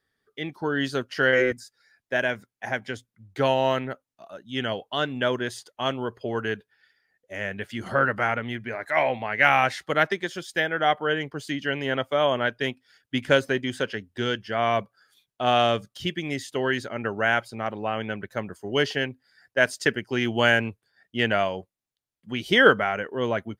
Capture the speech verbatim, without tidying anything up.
inquiries of trades that have, have just gone, uh, you know, unnoticed, unreported. And if you heard about them, you'd be like, oh my gosh. But I think it's just standard operating procedure in the N F L. And I think because they do such a good job of keeping these stories under wraps and not allowing them to come to fruition, that's typically when, you know, we hear about it. We're like, we